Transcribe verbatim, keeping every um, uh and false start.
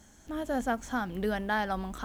น่าจะสักสามเดือนได้แล้วมั้งคะ